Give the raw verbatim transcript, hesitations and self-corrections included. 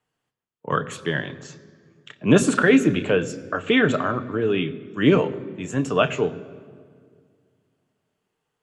or experience. And this is crazy because our fears aren't really real. These intellectual